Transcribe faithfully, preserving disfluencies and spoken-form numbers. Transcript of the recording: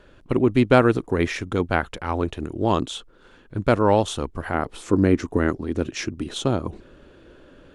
but it would be better that Grace should go back to Allington at once, and better also, perhaps, for Major Grantley that it should be so.